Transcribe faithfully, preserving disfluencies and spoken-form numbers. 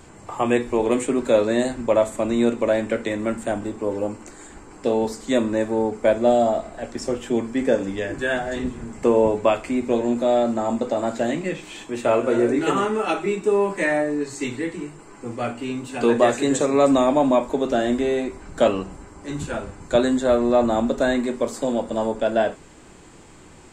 हम एक प्रोग्राम शुरू कर रहे हैं, बड़ा फनी और बड़ा एंटरटेनमेंट फैमिली प्रोग्राम। तो उसकी हमने वो पहला एपिसोड शूट भी कर लिया है। तो बाकी प्रोग्राम का नाम बताना चाहेंगे विशाल भाई? अभी नाम अभी तो खैर सीक्रेट ही है, तो बाकी इंशाल्लाह तो बाकी इंशाल्लाह नाम हम आपको बताएंगे कल इंशाल्लाह कल इंशाल्लाह नाम बताएंगे। परसों हम अपना वो पहला